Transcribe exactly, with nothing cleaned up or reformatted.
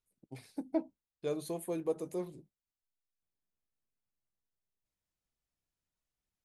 Já não sou fã de batata frita.